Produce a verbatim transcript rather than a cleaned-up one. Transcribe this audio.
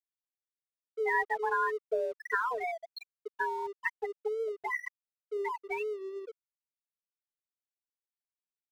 As I went on to college, um, I continued that, that vein.